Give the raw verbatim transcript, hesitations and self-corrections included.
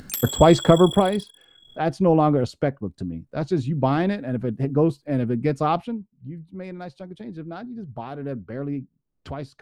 or twice cover price, that's no longer a spec book to me. That's just you buying it, and if it goes and if it gets option, you've made a nice chunk of change. If not, you just bought it at barely twice